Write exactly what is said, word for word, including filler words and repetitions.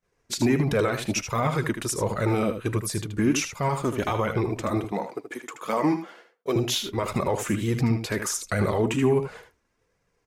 Neben der leichten Sprache gibt es auch eine reduzierte Bildsprache. Wir arbeiten unter anderem auch mit Piktogrammen und machen auch für jeden Text ein Audio.